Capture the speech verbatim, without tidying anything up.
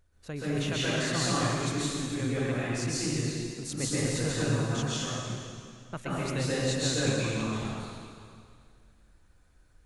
Save the shadow aside, go back and scissors, and Smith the turtle on the Nothing is there to disturb you.